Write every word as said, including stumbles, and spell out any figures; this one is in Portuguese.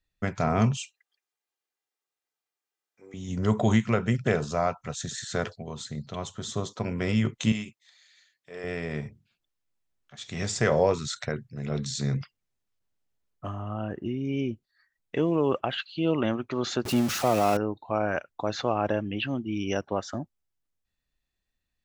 cinquenta anos e meu currículo é bem pesado, para ser sincero com você. Então as pessoas estão meio que, eh, acho que receosas, quero melhor dizendo. Ah, e eu acho que eu lembro que você tinha me falado qual é, qual é a sua área mesmo de atuação.